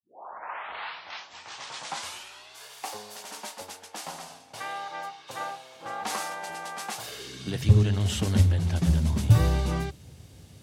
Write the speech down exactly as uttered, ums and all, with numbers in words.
Le figure non sono inventate da noi.